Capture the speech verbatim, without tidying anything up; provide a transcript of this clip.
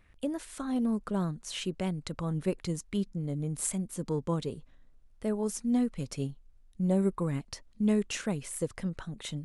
In the final glance she bent upon Victor's beaten and insensible body, there was no pity, no regret, no trace of compunction.